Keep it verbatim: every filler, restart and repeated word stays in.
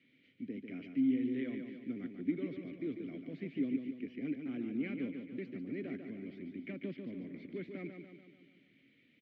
De Castilla y León no han acudido los partidos de la oposición que se han alineado de esta manera con los sindicatos como respuesta